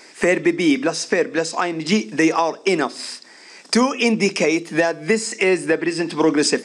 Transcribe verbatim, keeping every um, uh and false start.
Verb be plus verb plus ing, they are enough to indicate that this is the present progressive